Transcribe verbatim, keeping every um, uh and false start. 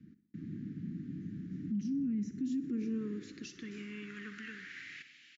Джой, скажи, пожалуйста, что я ее люблю.